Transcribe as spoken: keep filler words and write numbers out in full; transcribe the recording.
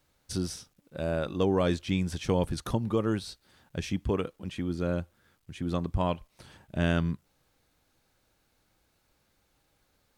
uh, low-rise jeans that show off his cum gutters, as she put it when she was uh, when she was on the pod. Um,